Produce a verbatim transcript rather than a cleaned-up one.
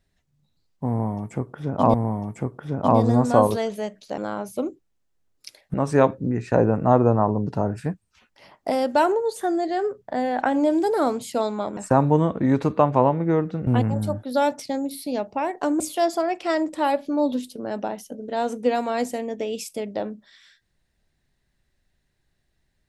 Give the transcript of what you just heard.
Oo, çok güzel. İnan- Oo, çok güzel. Ağzına İnanılmaz sağlık. lezzetli lazım. Nasıl yap bir şeyden nereden aldın bu tarifi? Ee, ben bunu sanırım e, annemden almış olmam. Sen bunu YouTube'dan falan mı gördün? Annem Hmm. çok güzel tiramisu yapar ama bir süre sonra kendi tarifimi oluşturmaya başladım. Biraz gramajlarını değiştirdim.